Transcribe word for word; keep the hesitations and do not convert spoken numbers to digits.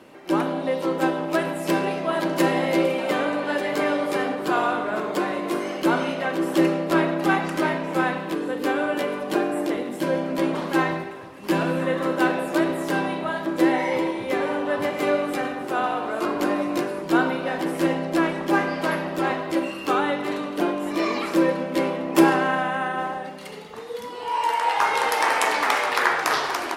One little duck went swimming one day over the hills and far away. Mommy duck said quack, quack, quack, quack, but no little ducks came swimming back. No little ducks went swimming one day over the hills and far away. Mommy duck said quack, quack, quack, quack, and five little ducks came swimming back.